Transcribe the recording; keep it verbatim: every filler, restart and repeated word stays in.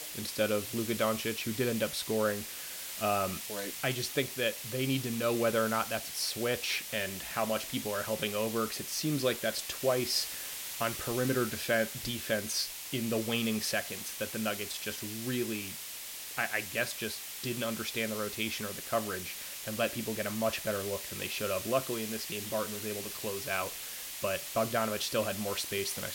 instead of Luka Doncic, who did end up scoring. Um, right. I just think that they need to know whether or not that's a switch and how much people are helping over, because it seems like that's twice on perimeter def- defense in the waning seconds that the Nuggets just really, I, I guess, just didn't understand the rotation or the coverage and let people get a much better look than they should have. Luckily, in this game, Barton was able to close out, but Bogdanovic still had more space than I